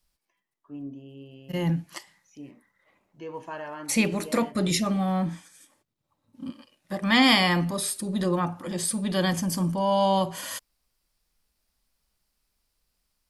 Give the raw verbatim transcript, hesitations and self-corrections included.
quindi eh. sì, devo fare avanti Sì, e purtroppo indietro. diciamo, per me è un po' stupido come appro- cioè stupido nel senso un po'